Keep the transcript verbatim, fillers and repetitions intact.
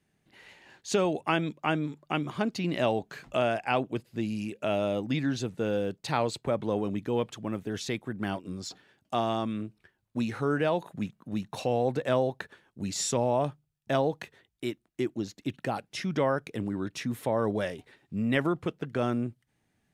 So I'm I'm I'm hunting elk uh, out with the uh, leaders of the Taos Pueblo, and we go up to one of their sacred mountains. Um, we heard elk. We we called elk. We saw elk. It it was it got too dark, and we were too far away. Never put the gun